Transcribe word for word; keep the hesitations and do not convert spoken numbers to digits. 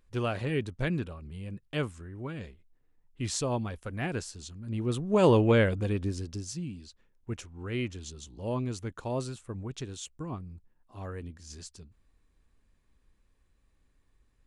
De la Haye depended on me in every way. He saw my fanaticism, and he was well aware that it is a disease which rages as long as the causes from which it has sprung are in existence.